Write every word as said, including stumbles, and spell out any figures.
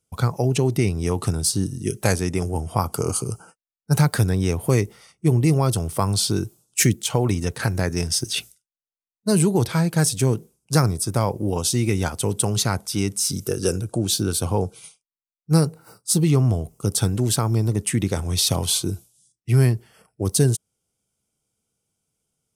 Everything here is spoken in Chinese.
我看欧洲电影也有可能是有带着一点文化隔阂，那他可能也会用另外一种方式去抽离的看待这件事情。那如果他一开始就让你知道我是一个亚洲中下阶级的人的故事的时候，那是不是有某个程度上面那个距离感会消失？因为我正